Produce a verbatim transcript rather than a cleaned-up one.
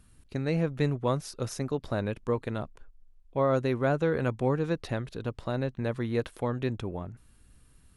Can they have been once a single planet broken up? Or are they rather an abortive attempt at a planet never yet formed into one?